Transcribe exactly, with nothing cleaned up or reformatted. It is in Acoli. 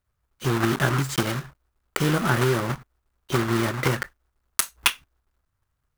i wi abicel kelo aryo i wi adek.